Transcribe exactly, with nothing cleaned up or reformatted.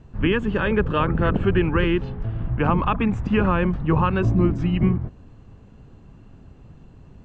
Wer sich eingetragen hat für den Raid, wir haben Ab ins Tierheim Johannes null sieben.